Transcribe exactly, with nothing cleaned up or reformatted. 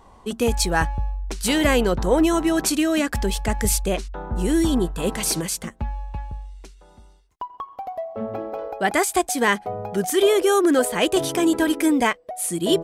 推定値は従来の糖尿病治療薬と比較して優位に低下しました。私たちは物流業務の最適化に取り組んだスリー